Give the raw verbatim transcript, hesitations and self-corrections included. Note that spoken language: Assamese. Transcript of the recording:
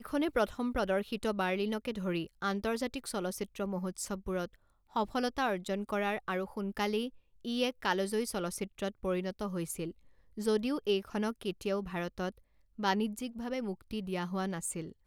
এইখনে প্ৰথম প্ৰদৰ্শিত বাৰ্লিনকে ধৰি আন্তৰ্জাতিক চলচ্চিত্ৰ মহোৎসৱবোৰত সফলতা অৰ্জন কৰাৰ আৰু সোনকালেই ই এক কালজয়ী চলচ্চিত্ৰত পৰিণত হৈছিল যদিও এইখনক কেতিয়াও ভাৰতত বাণিজ্যিকভাৱে মুক্তি দিয়া হোৱা নাছিল।